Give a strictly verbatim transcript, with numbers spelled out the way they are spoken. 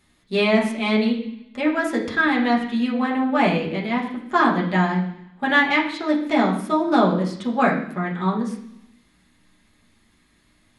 Yes, Annie, there was a time after you went away and after Father died when I actually fell so low as to work for an honest